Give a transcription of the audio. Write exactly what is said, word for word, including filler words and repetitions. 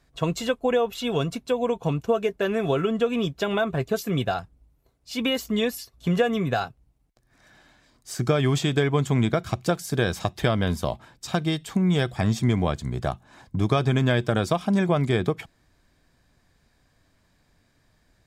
정치적 고려 없이 원칙적으로 검토하겠다는 원론적인 입장만 밝혔습니다. 씨비에스 뉴스 김재환입니다. 스가 요시히데 일본 총리가 갑작스레 사퇴하면서 차기 총리에 관심이 모아집니다. 누가 되느냐에 따라서 한일 관계에도